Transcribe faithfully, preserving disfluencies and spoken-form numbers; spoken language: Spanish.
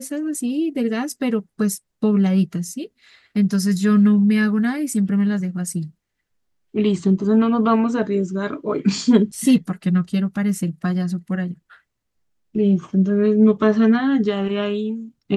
esas así delgadas, pero pues pobladitas, ¿sí? Entonces yo no me hago nada y siempre me las dejo así. Listo, entonces no nos vamos a arriesgar hoy. Sí, porque no quiero parecer payaso por allá. Listo, entonces no pasa nada, ya de ahí